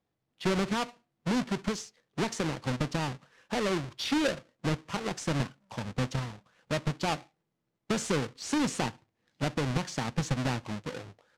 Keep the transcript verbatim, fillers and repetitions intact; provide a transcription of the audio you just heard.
เชื่อไหมครับนี่คือลักษณะของพระเจ้าให้เราเชื่อในพระลักษณะของพระเจ้าว่าพระเจ้าประเสริฐซื่อสัตย์และเป็นรักษาพระสัญญาของพระองค์